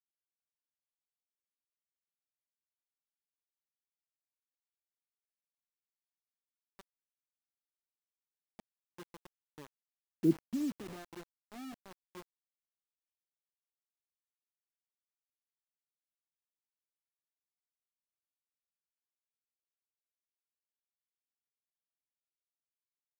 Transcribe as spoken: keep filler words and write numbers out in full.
The truth about it.